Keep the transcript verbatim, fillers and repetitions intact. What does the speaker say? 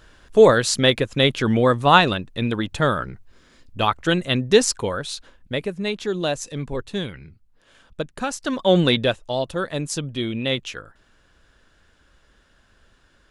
Force maketh nature more violent in the return. Doctrine and discourse maketh nature less importune. But custom only doth alter and subdue nature.